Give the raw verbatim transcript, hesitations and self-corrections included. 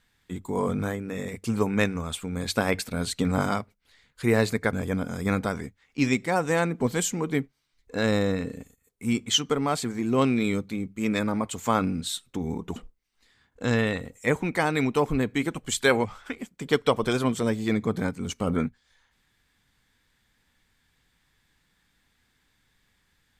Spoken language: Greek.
να είναι κλειδωμένο, ας πούμε, στα extras και να χρειάζεται κάποια για να, για να τα δει. Ειδικά δε αν υποθέσουμε ότι ε, η, η Supermassive δηλώνει ότι είναι ένα μάτσο fans του, του. Ε, έχουν κάνει, μου το έχουν πει και το πιστεύω και το αποτέλεσμα τους αλλά και γενικότερα τέλος πάντων.